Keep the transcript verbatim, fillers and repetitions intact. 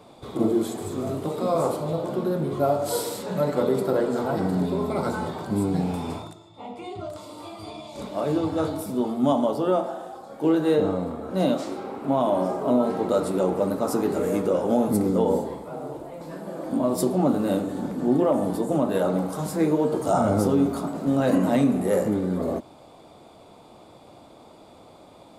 プロデュースするとか、そんなことでみんな何かできたらいいんじゃないというところから始まったんですね。アイドル活動、まあまあそれはこれでね、うん、まああの子たちがお金稼げたらいいとは思うんですけど、うん、まあそこまでね、僕らもそこまであの稼ごうとか、うん、そういう考えないんで。うん